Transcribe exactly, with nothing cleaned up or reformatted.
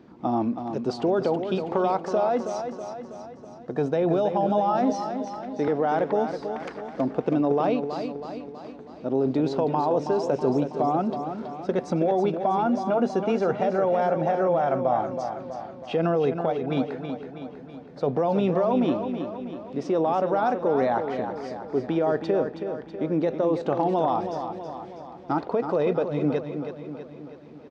Um, at the store, don't heat peroxides because they will homolize. They give radicals. Don't put them in the light. That'll induce homolysis. That's a weak bond. Let's look at some more weak bonds. Notice that these are heteroatom-heteroatom bonds, generally quite weak. So bromine-bromine, you see a lot of radical reactions with B R two. You can get those to homolize. Not quickly, but you can get